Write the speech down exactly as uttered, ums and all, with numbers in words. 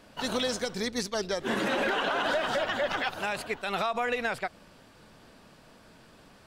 खुले इसका three piece बन जाता है। ना इसकी तनख्वाह बढ़ रही ना इसका